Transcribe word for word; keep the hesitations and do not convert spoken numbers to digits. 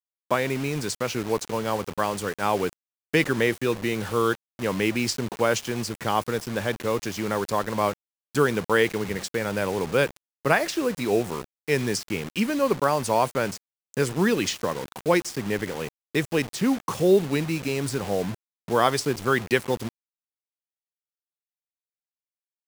by any means, especially with what's going on with the Browns right now, with Baker Mayfield being hurt, you know, maybe some questions of confidence in the head coach, as you and I were talking about during the break, and we can expand on that a little bit. But I actually like the over in this game, even though the Browns offense has really struggled quite significantly. They've played two cold, windy games at home, where obviously it's very difficult to